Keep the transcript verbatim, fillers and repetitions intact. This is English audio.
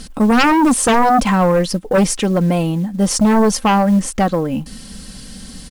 Around the sullen towers of Oyster le Main, the snow was falling steadily.